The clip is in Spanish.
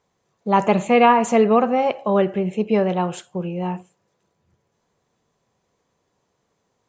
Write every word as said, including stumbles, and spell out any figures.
La tercera es el borde o el principio de la oscuridad.